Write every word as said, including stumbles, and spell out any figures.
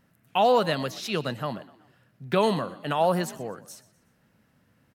all of them with shield and helmet, Gomer and all his hordes.